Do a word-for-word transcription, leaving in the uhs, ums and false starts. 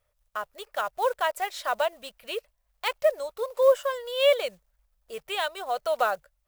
আপনি কাপড় কাচার সাবান বিক্রির একটা নতুন কৌশল নিয়ে এলেন, এতে আমি হতবাক!